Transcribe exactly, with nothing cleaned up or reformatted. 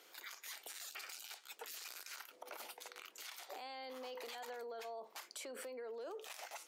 And make another little two finger loop.